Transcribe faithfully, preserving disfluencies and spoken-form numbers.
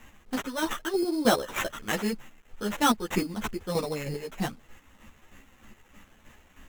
Mister West, I'm a little well at such measures, so the scalp or two must be thrown away in the attempt.